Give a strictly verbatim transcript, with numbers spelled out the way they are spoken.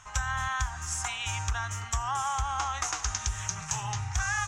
pra nós.